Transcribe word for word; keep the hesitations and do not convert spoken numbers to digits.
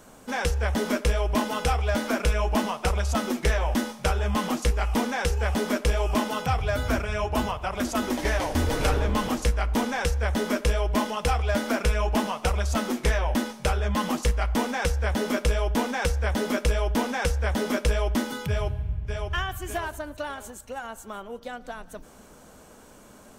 Este jugueteo vamos a darle perreo, vamos a darle sandungueo. Dale mamacita con este jugueteo, vamos a darle perreo, vamos a darle sandungueo. Dale mamacita con este jugueteo, vamos a darle perreo, vamos a darle sandungueo. Dale mamacita con este jugueteo, con este jugueteo, con este jugueteo, teo, teo. Asses, arts and classes, class man, who can talk to